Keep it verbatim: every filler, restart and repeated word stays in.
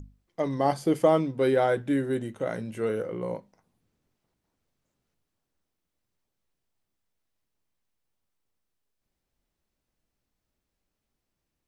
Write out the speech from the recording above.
a massive fan, but yeah, I do really quite enjoy it a lot.